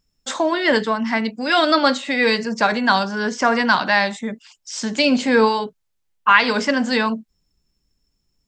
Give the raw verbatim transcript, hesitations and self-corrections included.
充裕的状态，你不用那么去就绞尽脑汁、削尖脑袋去使劲去把有限的资源